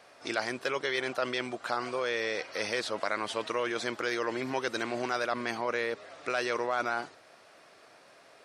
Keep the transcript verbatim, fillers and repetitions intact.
Y la gente lo que vienen también buscando es, es eso. Para nosotros, yo siempre digo lo mismo, que tenemos una de las mejores playas urbanas